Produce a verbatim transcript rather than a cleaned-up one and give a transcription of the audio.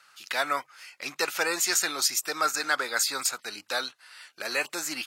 mexicano e interferencias en los sistemas de navegación satelital. La alerta es dirigida